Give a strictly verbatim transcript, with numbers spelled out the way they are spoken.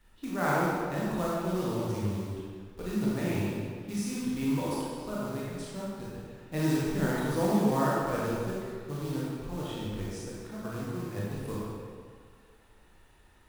He rattled and clucked a little as he moved, but in the main, he seemed to be most cleverly constructed, and his appearance was only marred by the thick coating of polishing paste that covered him from head to foot.